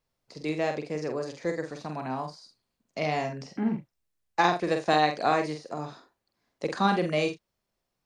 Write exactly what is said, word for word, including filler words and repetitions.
to do that because it was a trigger for someone else, and Mm. after the fact, I just ugh, the condemnat